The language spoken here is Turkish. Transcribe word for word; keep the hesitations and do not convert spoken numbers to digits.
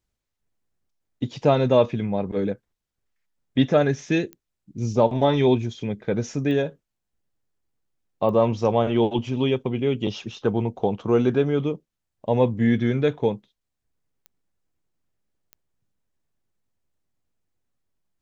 İki tane daha film var böyle. Bir tanesi Zaman Yolcusunun Karısı diye. Adam zaman yolculuğu yapabiliyor. Geçmişte bunu kontrol edemiyordu. Ama büyüdüğünde kont